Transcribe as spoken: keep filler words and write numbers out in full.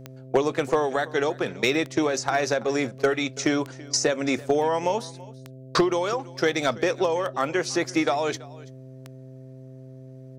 We're looking for a record open. Made it to as high as, I believe, thirty-two seventy-four almost. Crude oil trading a bit lower, under sixty dollars.